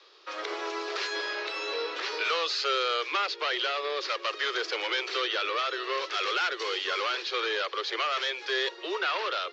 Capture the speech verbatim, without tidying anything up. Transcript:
Los uh, más bailados a partir de este momento y a lo largo, a lo largo y a lo ancho de aproximadamente una hora.